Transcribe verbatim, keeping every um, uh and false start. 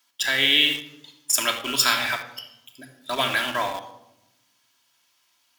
ใช้สำหรับคุณลูกค้าไงครับระหว่างนั่งรอ